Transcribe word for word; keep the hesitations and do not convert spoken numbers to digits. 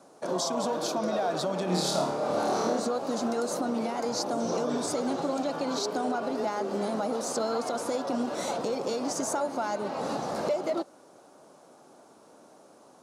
Os seus outros familiares, onde eles estão? Os outros meus familiares estão, eu não sei nem por onde é que eles estão abrigados, né? Mas eu só, eu só sei que eles se salvaram. Perderam